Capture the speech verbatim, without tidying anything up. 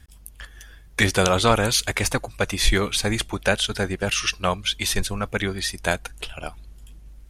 Des d'aleshores, aquesta competició s'ha disputat sota diversos noms i sense una periodicitat clara.